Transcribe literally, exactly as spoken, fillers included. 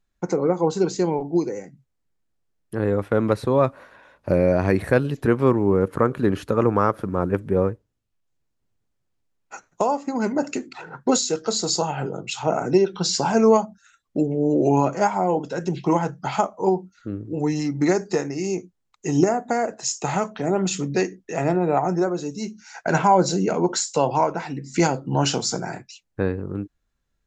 حتى لو علاقه بسيطه بس هي موجوده يعني. ايوه فاهم، بس هو آه، هيخلي تريفر وفرانكلين يشتغلوا معاه في مع الاف بي اي. اه في مهمات كده. بص القصه صح حلوه، مش هحرق عليه، قصه حلوه ورائعه وبتقدم كل واحد بحقه. وبجد يعني ايه، اللعبه تستحق يعني. انا مش متضايق يعني، انا لو عندي لعبه زي دي انا هقعد زي روك ستار، هقعد احلب فيها اتناشر سنه عادي. ايوه